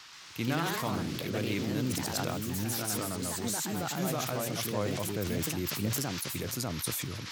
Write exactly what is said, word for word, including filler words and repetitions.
Die Nachkommen der Überlebenden sind bis dato nicht voneinander wussten und überall verstreut auf der Welt lebten, wieder zusammenzuführen.